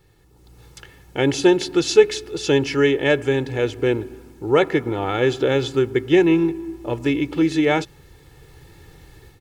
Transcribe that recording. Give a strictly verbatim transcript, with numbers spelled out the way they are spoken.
And since the sixth century, Advent has been recognized as the beginning of the ecclesiastical